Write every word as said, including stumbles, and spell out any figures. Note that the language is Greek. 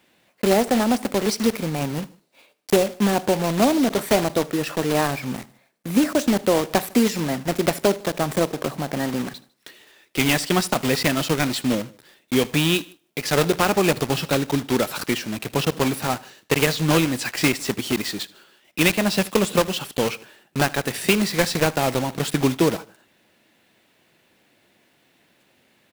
Χρειάζεται να είμαστε πολύ συγκεκριμένοι και να απομονώνουμε το θέμα το οποίο σχολιάζουμε, δίχως να το ταυτίζουμε με την ταυτότητα του ανθρώπου που έχουμε απέναντί μας. Και μιας και είμαστε στα πλαίσια ενός οργανισμού, οι οποίοι εξαρτώνται πάρα πολύ από το πόσο καλή κουλτούρα θα χτίσουν και πόσο πολύ θα ταιριάζουν όλοι με τις αξίες της επιχείρησης, είναι και ένας εύκολος τρόπος αυτός να κατευθύνει σιγά σιγά τα άτομα προς την κουλτούρα.